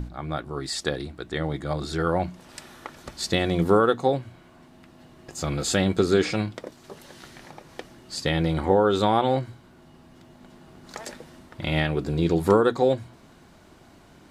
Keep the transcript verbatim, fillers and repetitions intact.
I'm not very steady, but there we go, zero. Standing vertical, it's on the same position. Standing horizontal, and with the needle vertical,